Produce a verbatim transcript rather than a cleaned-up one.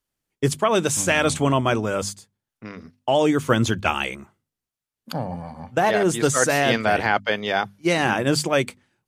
It's probably the saddest mm. one on my list. Mm. All your friends are dying. Aww. That yeah, is you the start sad seeing thing. That happen, yeah. Yeah, and it's like